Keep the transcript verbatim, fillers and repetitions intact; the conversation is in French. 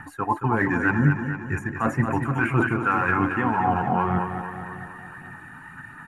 se retrouve avec des amis, et c'est pratique pour toutes les choses que tu as évoquées en, en, en